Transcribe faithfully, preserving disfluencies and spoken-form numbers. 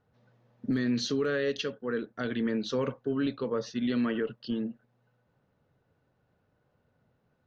Mensura hecha por el agrimensor público Basilio Mallorquín.